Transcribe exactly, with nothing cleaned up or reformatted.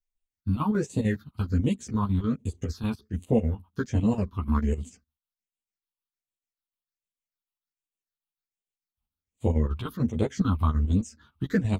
Now we save that the mix module is processed before the channel output modules. For different production environments, we can have